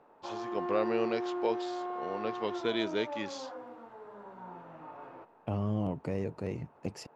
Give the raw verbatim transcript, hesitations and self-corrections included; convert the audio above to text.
No sé si comprarme un Xbox o un Xbox Series X. Ah, ok, ok. Excelente.